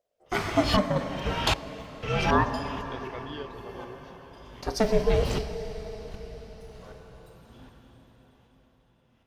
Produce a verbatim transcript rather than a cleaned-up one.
Tatsächlich nicht.